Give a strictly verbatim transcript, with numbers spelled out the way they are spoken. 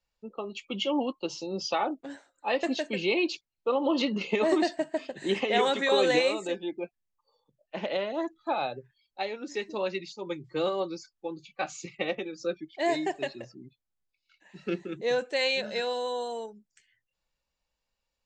brincando, tipo, de luta, assim, sabe? Aí eu fico, tipo, gente, pelo amor de Deus. E aí é eu uma fico violência. Olhando, eu fico... É, cara. Aí eu não sei até onde eles estão brincando, quando fica sério, eu só fico, eita, Jesus. Eu tenho, eu...